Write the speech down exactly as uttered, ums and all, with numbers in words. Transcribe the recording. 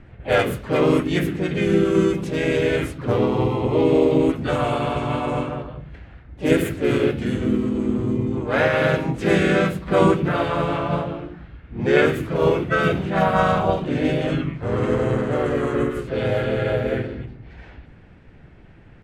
F code, if canoe, tif code na, tif canoe and tif code na, nif code ben cal imperfect.